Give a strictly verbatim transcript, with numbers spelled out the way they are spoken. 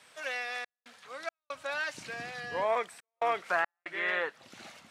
We're going fast. Wrong song, faggot.